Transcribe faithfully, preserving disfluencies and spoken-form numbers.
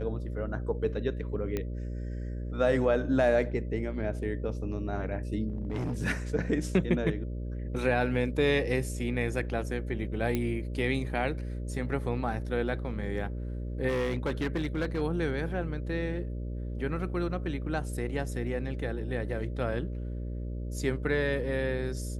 como si fuera una escopeta. Yo te juro que da igual la edad que tenga, me va a seguir causando una gracia inmensa esa escena. Realmente es cine esa clase de película, y Kevin Hart siempre fue un maestro de la comedia. Eh, en cualquier película que vos le ves, realmente yo no recuerdo una película seria, seria en el que le haya visto a él. Siempre es